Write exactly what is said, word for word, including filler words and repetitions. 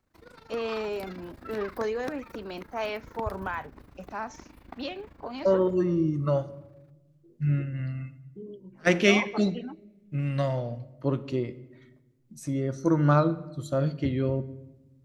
eh, el código de vestimenta es formal. ¿Estás bien con eso? Uy, no. Mm, hay que ir ¿No? ¿Por qué con... no? No, porque si es formal, tú sabes que yo